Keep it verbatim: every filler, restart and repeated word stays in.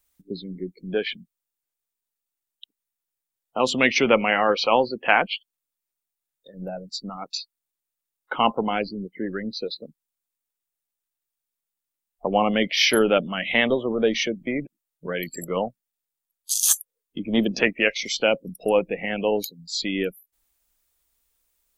is in good condition. I also make sure that my R S L is attached and that it's not compromising the three-ring system. I want to make sure that my handles are where they should be, ready to go. You can even take the extra step and pull out the handles and see if